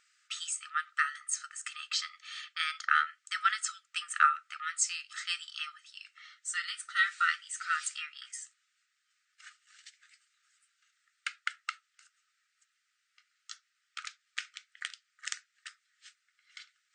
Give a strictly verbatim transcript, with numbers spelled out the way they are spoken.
peace, they want balance for this connection, and um, they want to talk things out, they want to clear the air with you. So let's clarify these cards, Aries.